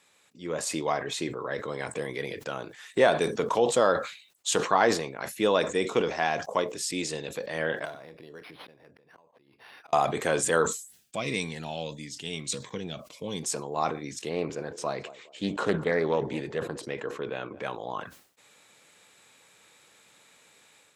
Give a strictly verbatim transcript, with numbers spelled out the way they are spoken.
U S C wide receiver, right? Going out there and getting it done. Yeah, the, the Colts are surprising. I feel like they could have had quite the season if uh, Anthony Richardson had been healthy, uh, because they're fighting in all of these games. They're putting up points in a lot of these games, and it's like he could very well be the difference maker for them down the line.